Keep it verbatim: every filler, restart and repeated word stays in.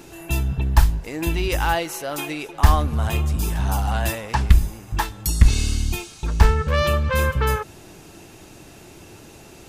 in the eyes of the Almighty High.